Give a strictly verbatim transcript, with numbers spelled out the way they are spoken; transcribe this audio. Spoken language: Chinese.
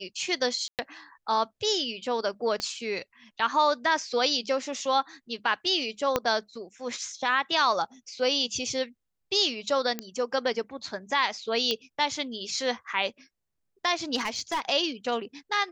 你去的是呃 B 宇宙的过去，然后那所以就是说你把 B 宇宙的祖父杀掉了，所以其实 B 宇宙的你就根本就不存在，所以但是你是还。但是你还是在 A 宇宙里，那